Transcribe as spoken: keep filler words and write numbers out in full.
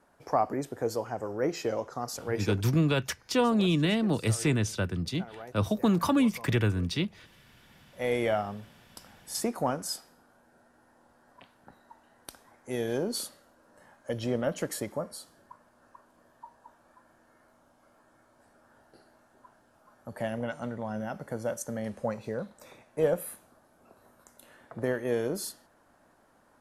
properties because they'll have a ratio, a constant ratio. 그러니까 누군가 특정인의 뭐 에스엔에스라든지 혹은 커뮤니티 글이라든지 a um, sequence is a geometric sequence. Okay, I'm going to underline that because that's the main point here. If there is